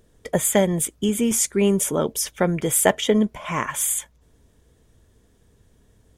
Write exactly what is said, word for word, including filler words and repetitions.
ascends easy screen slopes from Deception Pass.